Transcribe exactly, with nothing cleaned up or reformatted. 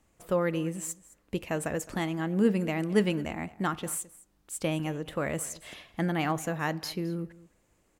authorities because I was planning on moving there and living there, not just staying as a tourist. And then I also had to